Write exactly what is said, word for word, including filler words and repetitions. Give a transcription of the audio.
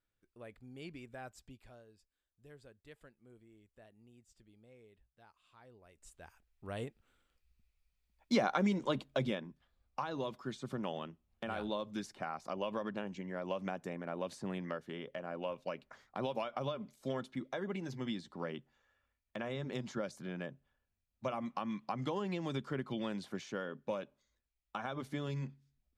like maybe that's because there's a different movie that needs to be made that highlights that, right? Yeah, I mean, like, again, I love Christopher Nolan, and yeah. I love this cast. I love Robert Downey Junior I love Matt Damon. I love Cillian Murphy, and I love, like, I love, I love Florence Pugh. Everybody in this movie is great, and I am interested in it. But I'm, I'm, I'm going in with a critical lens for sure. But I have a feeling